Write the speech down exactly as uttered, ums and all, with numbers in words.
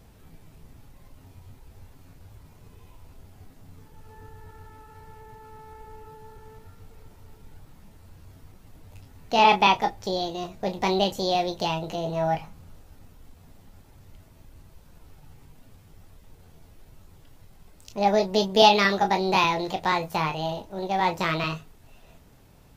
कह रहा बैकअप चाहिए, कुछ बंदे चाहिए अभी गैंग के लिए। और कुछ बिग बियर नाम का बंदा है, उनके पास जा रहे हैं, उनके पास जाना है।